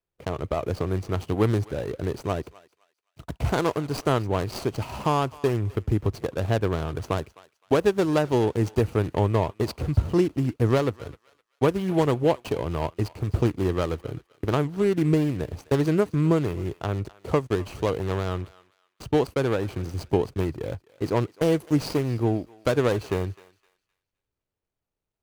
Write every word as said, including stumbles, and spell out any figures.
account about this on International Women's Day, and it's like, I cannot understand why it's such a hard thing for people to get their head around. It's like, whether the level is different or not, it's completely irrelevant. Whether you want to watch it or not is completely irrelevant. And I really mean this. There is enough money and coverage floating around sports federations and sports media. It's on every single federation